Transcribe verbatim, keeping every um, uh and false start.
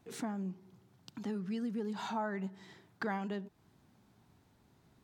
from the really, really hard ground of